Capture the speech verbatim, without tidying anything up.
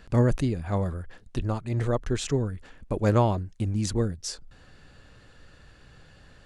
Dorothea, however, did not interrupt her story, but went on in these words.